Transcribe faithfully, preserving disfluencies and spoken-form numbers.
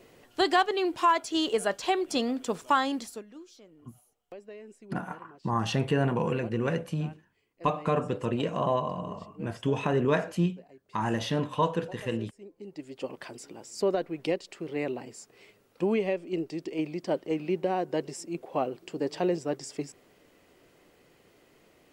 The governing party is attempting to find solutions. ما عشان كده أنا بقولك دلوقتي فكر بطريقة مفتوحة دلوقتي علشان خاطر تخلي individual councillors so that we get to realize do we have indeed a leader a leader that is equal to the challenge that is faced.